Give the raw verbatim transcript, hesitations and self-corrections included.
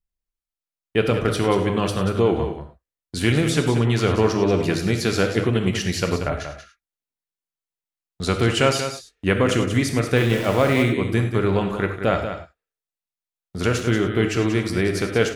Я там працював відносно недовго. Звільнився, бо мені загрожувала в'язниця за економічний саботаж. За той час я бачив дві смертельні аварії й один перелом хребта. Зрештою, той чоловік, здається, теж